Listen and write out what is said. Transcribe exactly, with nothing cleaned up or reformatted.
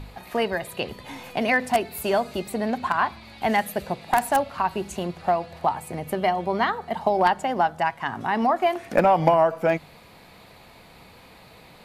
a flavor escape. An airtight seal keeps it in the pot, and that's the Capresso Coffee Team Pro Plus, and it's available now at whole latte love dot com. I'm Morgan. And I'm Mark. Thank you.